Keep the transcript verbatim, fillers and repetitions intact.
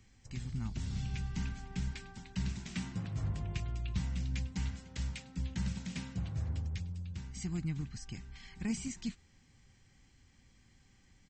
Журнал. Сегодня в выпуске. Российский